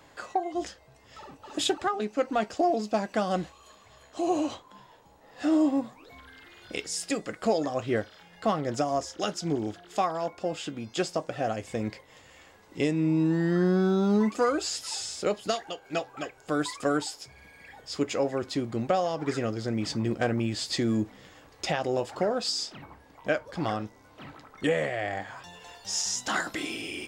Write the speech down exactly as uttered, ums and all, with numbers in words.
cold. I should probably put my clothes back on. Oh, oh. It's stupid cold out here. Come on, Gonzales, let's move. Fire outpost should be just up ahead, I think. In first. Oops, no, no, no, no. First, first. Switch over to Goombella because, you know, there's going to be some new enemies to tattle, of course. Yep, come on. Yeah! Starby!